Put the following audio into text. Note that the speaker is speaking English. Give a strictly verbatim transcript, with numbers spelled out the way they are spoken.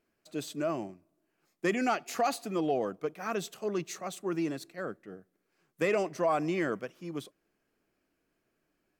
justice known. They do not trust in the Lord, but God is totally trustworthy in his character. They don't draw near, but he was